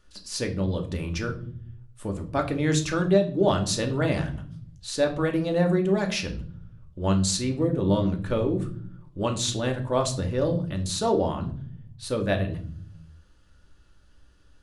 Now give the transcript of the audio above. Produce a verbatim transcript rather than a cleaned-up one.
signal of danger, for the buccaneers turned at once and ran, separating in every direction, one seaward along the cove, one slant across the hill, and so on, so that in